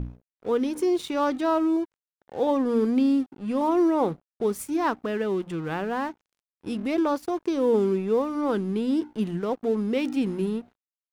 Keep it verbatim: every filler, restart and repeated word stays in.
Òní tí ń ṣe ọjọ́rú, oòrùn ni yóò ràn, kò sí àpẹẹrẹ òjò rárá. Ìgbélọsókè oòrùn yóò ràn ní ìlọ́po méjì ní